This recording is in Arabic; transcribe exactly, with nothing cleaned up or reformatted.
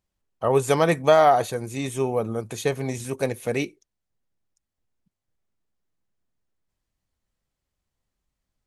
او الزمالك بقى عشان زيزو، ولا انت شايف ان زيزو كان الفريق؟